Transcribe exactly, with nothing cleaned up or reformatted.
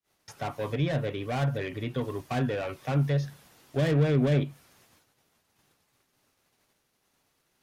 Hasta podría derivar del grito grupal de danzantes "Wey, wey, wey".